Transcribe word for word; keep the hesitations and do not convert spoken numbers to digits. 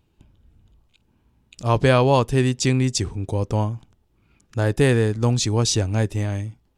后壁我有替你整理一份歌单，内底咧拢是我上爱听的。